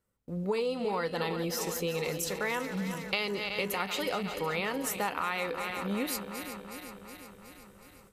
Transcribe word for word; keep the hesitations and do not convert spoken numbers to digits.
way more than I'm used to seeing in Instagram. And it's actually of brands that I used